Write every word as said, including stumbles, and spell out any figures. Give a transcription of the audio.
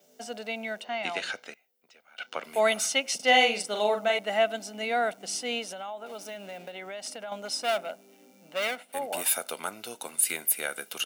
in your town. Y déjate llevar por mi For in six days the Lord made the heavens and the earth, the seas and all that was in them, but he rested on the seventh. Therefore, empieza tomando conciencia de tus